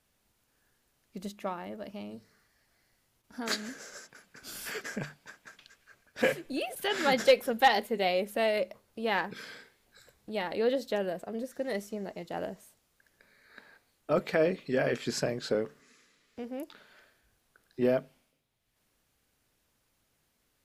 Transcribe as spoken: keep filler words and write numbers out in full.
You just drive, okay? Um, you said my jokes are better today, so yeah. Yeah, you're just jealous. I'm just gonna assume that you're jealous. Okay, yeah, if you're saying so. Mm-hmm. Yeah.